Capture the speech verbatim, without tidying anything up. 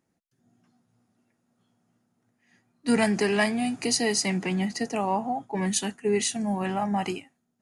Durante el año en que desempeñó este trabajo, comenzó a escribir su novela "María".